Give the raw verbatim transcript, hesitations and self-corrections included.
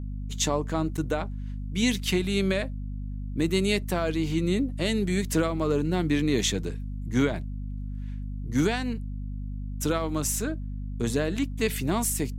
çalkantıda bir kelime medeniyet tarihinin en büyük travmalarından birini yaşadı. Güven. Güven travması özellikle finans sektörü